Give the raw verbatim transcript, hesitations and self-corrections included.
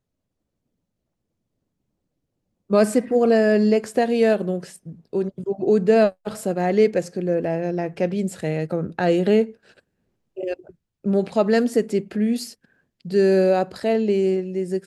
Bon, c'est pour le- l'extérieur, donc c- au niveau odeur, ça va aller parce que le- la, la cabine serait comme aérée. Et, euh, Mon problème, c'était plus de, après les, les